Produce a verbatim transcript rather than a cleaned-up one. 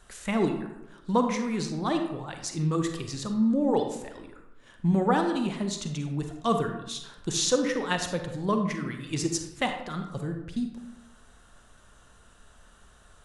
Failure. Luxury is likewise, in most cases, a moral failure. Morality has to do with others. The social aspect of luxury is its effect on other people.